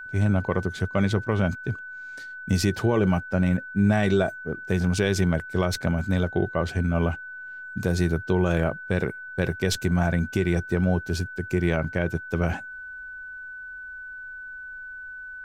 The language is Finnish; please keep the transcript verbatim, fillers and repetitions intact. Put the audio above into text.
hinnankorotuksia, joka on iso prosentti. Niin siitä huolimatta, niin näillä, tein semmoisen esimerkkilaskelman, että niillä kuukausihinnoilla, mitä siitä tulee ja per, per keskimäärin kirjat ja muut ja sitten kirjaan käytettävä